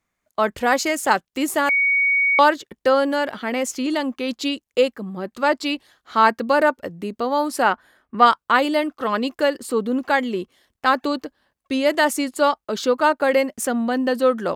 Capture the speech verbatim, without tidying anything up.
अठराशें सात्तिसांत George Turner हाणें श्रीलंकेची एक म्हत्वाची हातबरप दीपवंसा, वा आयलंड क्रॉनिकल, सोदून काडली, तातूंत पियदासीचो अशोकाकडेन संबंद जोडलो.